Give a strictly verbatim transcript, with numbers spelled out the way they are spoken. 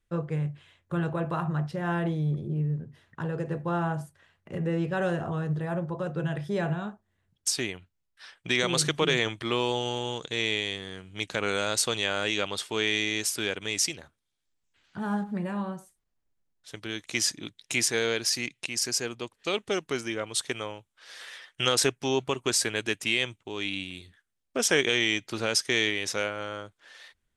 o que, con lo cual puedas machear y, y a lo que te puedas eh, dedicar o, o entregar un poco de tu energía, ¿no? Sí. Digamos Sí, que, por sí. ejemplo, eh, mi carrera soñada, digamos, fue estudiar medicina. Ah, mirá vos. Siempre quise, quise ver si quise ser doctor, pero pues digamos que no, no se pudo por cuestiones de tiempo y pues eh, eh, tú sabes que esa